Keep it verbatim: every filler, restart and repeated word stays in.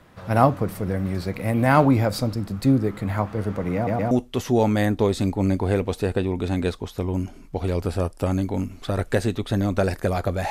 an output for their music, and now we have something to do that can help everybody out. Muutto Suomeen toisin kuin, niin kuin helposti ehkä julkisen keskustelun pohjalta saattaa niin kuin saada käsityksen, niin on tällä hetkellä aika vähän.